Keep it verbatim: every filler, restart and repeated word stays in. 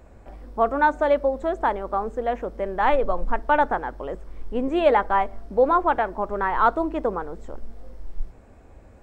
ঘটনাস্থলে পৌঁছয় স্থানীয় কাউন্সিলর সত্যেন রায় এবং ভাটপাড়া থানার পুলিশ। গিঞ্জি এলাকায় বোমা ফাটার ঘটনায় আতঙ্কিত মানুষজন।